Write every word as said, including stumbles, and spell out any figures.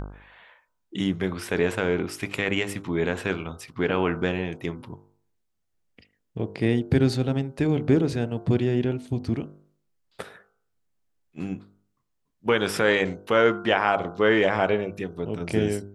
Y me gustaría saber, ¿usted qué haría si pudiera hacerlo, si pudiera volver en el tiempo? Ok, pero solamente volver, o sea, no podría ir al futuro. Mm, Bueno, está bien, puede viajar, puede viajar en el tiempo, Ok, entonces.